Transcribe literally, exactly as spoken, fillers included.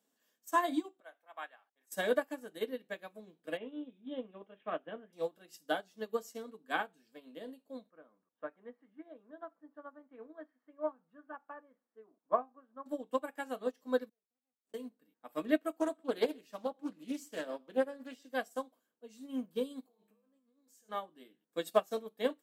Saiu para trabalhar. Ele saiu da casa dele, ele pegava um trem e ia em outras fazendas, em outras cidades, negociando gados, vendendo e comprando. Só que nesse dia, em mil novecentos e noventa e um, esse senhor desapareceu. Gorgos não voltou para casa à noite como ele sempre. A família procurou por ele, chamou a polícia, abriram a investigação, mas ninguém encontrou nenhum sinal dele. Foi se passando o tempo,